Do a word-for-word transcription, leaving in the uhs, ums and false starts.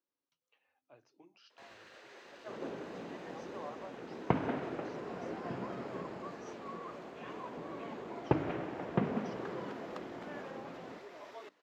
Als Unstreit